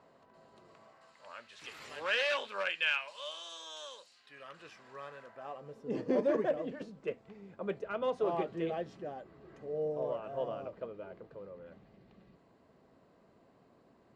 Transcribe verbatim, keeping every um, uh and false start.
Oh, I'm just getting railed right now. Oh. Dude, I'm just running about. I'm missing. Oh, there we go. You're just dead. I'm a. I'm also oh, a good. Dude, date. I just got. Hold on, hold on. I'm coming back. I'm coming over there.